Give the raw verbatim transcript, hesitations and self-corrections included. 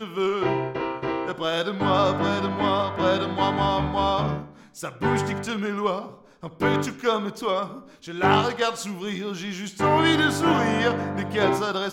veux. Près de moi, près de moi, près de moi, moi, moi. Sa bouche dicte mes lois, un peu tout comme toi. Je la regarde s'ouvrir, j'ai juste envie de sourire. Dès qu'elle s'adresse